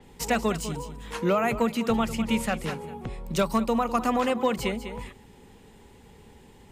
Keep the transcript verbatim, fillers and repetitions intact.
চেষ্টা করছি, লড়াই করছি তোমার স্মৃতির সাথে। যখন তোমার কথা মনে পড়ছে